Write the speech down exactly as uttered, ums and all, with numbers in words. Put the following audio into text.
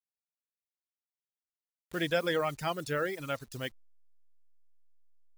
Pretty Deadly are on commentary in an effort to make